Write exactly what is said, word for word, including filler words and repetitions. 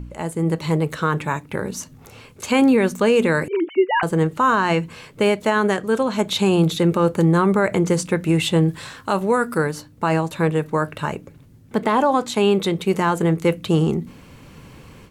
as independent contractors. Ten years later, in two thousand five, they had found that little had changed in both the number and distribution of workers by alternative work type. But that all changed in two thousand fifteen.